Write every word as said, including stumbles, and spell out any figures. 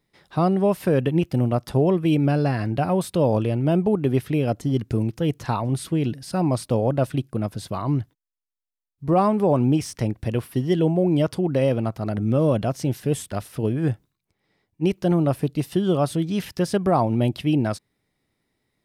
Han var född nittonhundratolv i Malanda, Australien, men bodde vid flera tidpunkter i Townsville, samma stad där flickorna försvann. Brown var en misstänkt pedofil och många trodde även att han hade mördat sin första fru. nittonhundrafyrtiofyra så gifte sig Brown med en kvinna